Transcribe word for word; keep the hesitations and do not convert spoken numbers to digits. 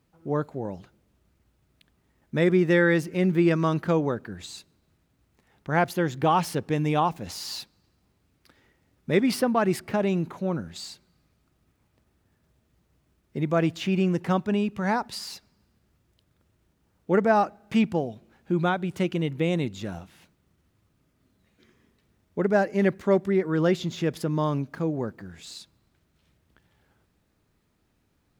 work world. Maybe there is envy among coworkers. Perhaps there's gossip in the office. Maybe somebody's cutting corners. Anybody cheating the company, perhaps? What about people who might be taken advantage of? What about inappropriate relationships among coworkers?